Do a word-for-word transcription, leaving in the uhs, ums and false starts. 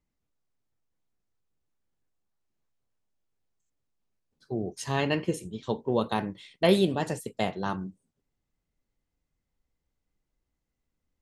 ถูกใช่นั่นคือสิ่งที่เขากลัวกันได้ยินว่าจากสิบแปดลำ